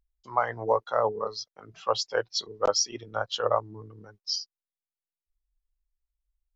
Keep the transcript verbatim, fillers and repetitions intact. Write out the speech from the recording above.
Mine worker was entrusted to oversee the natural monuments.